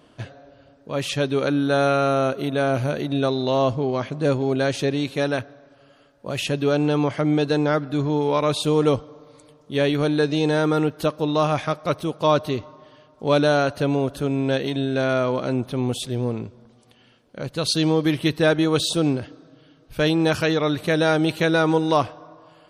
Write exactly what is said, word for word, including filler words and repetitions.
وأشهد أن لا إله إلا الله وحده لا شريك له وأشهد أن محمدًا عبده ورسوله يا أيها الذين آمنوا اتقوا الله حق تقاته ولا تموتن إلا وأنتم مسلمون اعتصموا بالكتاب والسنة فإن خير الكلام كلام الله